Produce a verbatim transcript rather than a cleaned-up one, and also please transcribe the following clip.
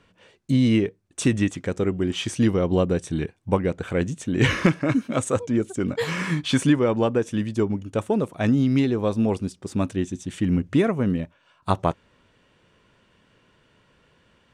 И те дети, которые были счастливые обладатели богатых родителей, а, соответственно, счастливые обладатели видеомагнитофонов, они имели возможность посмотреть эти фильмы первыми, а потом